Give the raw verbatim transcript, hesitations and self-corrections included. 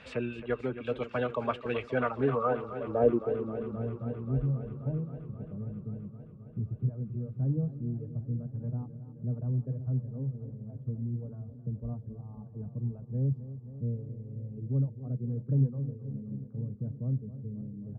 Es el, yo creo, el piloto español con más proyección ahora mismo, ¿no? En la élite. Ni siquiera veintidós años y está haciendo una carrera, la verdad, muy interesante, ¿no? Eh, ha hecho muy buenas temporadas en la, en la Fórmula tres eh, y bueno, ahora tiene el premio, ¿no? De, como decías tú antes, de, de